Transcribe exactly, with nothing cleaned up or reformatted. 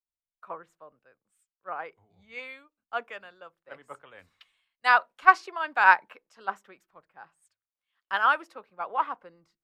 correspondence, right? Ooh. You are going to love this. Let me buckle in. Now, cast your mind back to last week's podcast. And I was talking about what happened